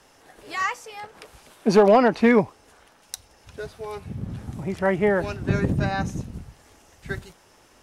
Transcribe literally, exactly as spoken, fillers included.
Yeah, I see him. Is there one or two? Just one. Well, he's right here. One very fast, tricky